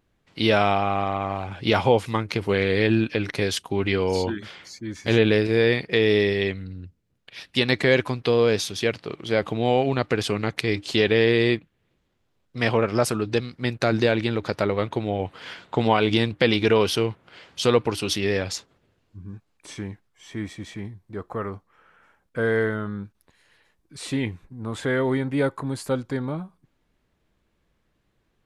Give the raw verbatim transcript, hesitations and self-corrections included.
y a, y a Hoffman, que fue el, el que descubrió Sí, sí, sí, el sí. L S D, eh, tiene que ver con todo esto, ¿cierto? O sea, como una persona que quiere mejorar la salud de- mental de alguien lo catalogan como, como alguien peligroso solo por sus ideas. Ujú. Sí, sí, sí, sí, de acuerdo. Em, sí, no sé hoy en día cómo está el tema.